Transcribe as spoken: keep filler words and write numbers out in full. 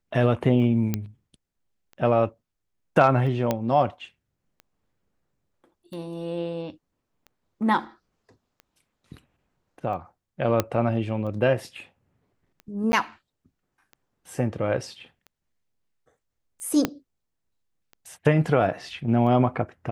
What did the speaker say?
Ela tem. Ela tá na região norte? É, Não, Tá. Ela tá na região nordeste? não, Centro-oeste? sim, Centro-oeste. Não é uma capital.